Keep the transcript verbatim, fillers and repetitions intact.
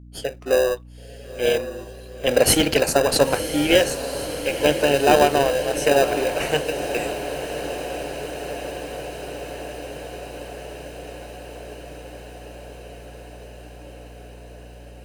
Por ejemplo, en, en Brasil, que las aguas son más tibias, encuentran el agua no demasiado fría.